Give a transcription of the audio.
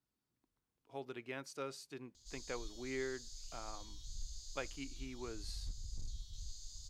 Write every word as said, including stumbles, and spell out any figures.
hold it against us, didn't think that was weird. Um, like he, he was